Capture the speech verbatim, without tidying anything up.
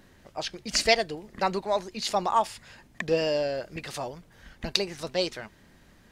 Als ik hem iets verder doe, dan doe ik hem altijd iets van me af, de microfoon. Dan klinkt het wat beter.